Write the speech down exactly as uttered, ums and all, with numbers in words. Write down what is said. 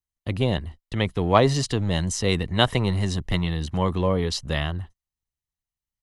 Again, to make the wisest of men say that nothing in his opinion is more glorious than